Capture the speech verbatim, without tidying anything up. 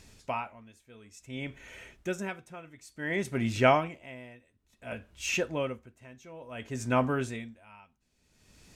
spot on this Phillies team. Doesn't have a ton of experience, but he's young and a shitload of potential. Like his numbers in uh,